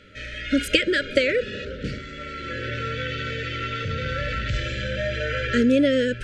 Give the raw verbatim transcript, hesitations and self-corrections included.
It's getting up there. I'm in a